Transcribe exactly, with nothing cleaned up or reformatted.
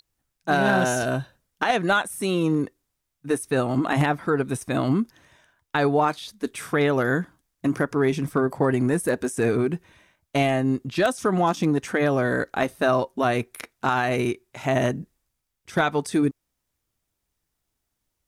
Yes. Uh, I have not seen this film. I have heard of this film. I watched the trailer in preparation for recording this episode. And just from watching the trailer, I felt like I had traveled to a